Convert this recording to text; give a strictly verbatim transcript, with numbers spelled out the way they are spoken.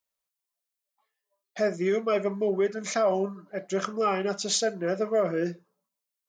Heddiw mae fy mywyd yn llawn edrych ymlaen at y Senedd yfory.